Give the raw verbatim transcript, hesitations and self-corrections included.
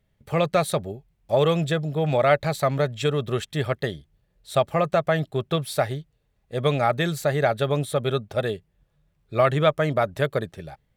ବିଫଳତା ସବୁ ଔରଙ୍ଗଜେବଙ୍କୁ ମରାଠା ସାମ୍ରାଜ୍ୟରୁ ଦୃଷ୍ଟି ହଟେଇ ସଫଳତା ପାଇଁ କୁତୁବ୍ ଶାହି ଏବଂ ଆଦିଲ୍ ଶାହି ରାଜବଂଶ ବିରୁଦ୍ଧରେ ଲଢ଼ିବା ପାଇଁ ବାଧ୍ୟ କରିଥିଲା ।